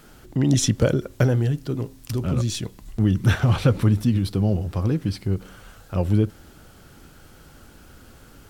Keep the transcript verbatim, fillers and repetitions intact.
municipale à la mairie de Thonon, d'opposition. Alors, oui, alors la politique, justement, on va en parler, puisque alors vous êtes